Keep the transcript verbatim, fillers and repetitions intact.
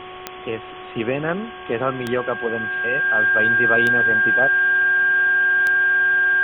és, si venen, què és el millor que podem fer els veïns i veïnes i entitats